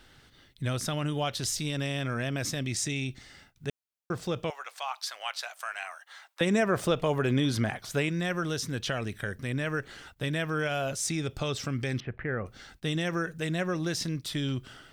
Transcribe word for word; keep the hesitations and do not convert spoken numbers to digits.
You know, someone who watches C N N or M S N B C, they never flip over to Fox and watch that for an hour. They never flip over to Newsmax. They never listen to Charlie Kirk. They never, they never uh, see the post from Ben Shapiro. They never, they never listen to